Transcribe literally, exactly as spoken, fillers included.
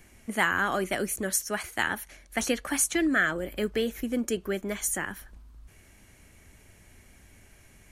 dda oedd e wythnos diwethaf, felly'r cwestiwn mawr yw beth fydd yn digwydd nesaf.